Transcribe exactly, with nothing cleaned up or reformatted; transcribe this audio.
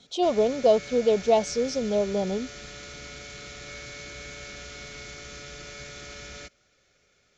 Children go through their dresses and their linen.